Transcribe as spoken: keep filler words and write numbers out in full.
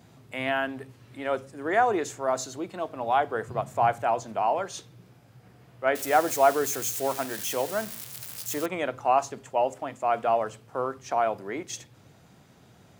And you know, the reality is for us is we can open a library for about five thousand dollars. Right? The average library serves four hundred children. So you're looking at a cost of twelve point five dollars per child reached.